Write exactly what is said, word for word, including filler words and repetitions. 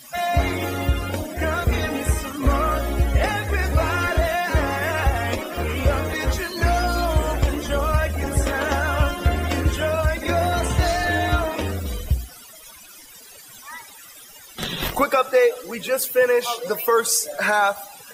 Quick update, we just finished the first half